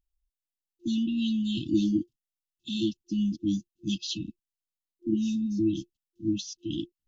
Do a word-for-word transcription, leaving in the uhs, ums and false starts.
Thundering, lightning, hastings with lecture, men were speed.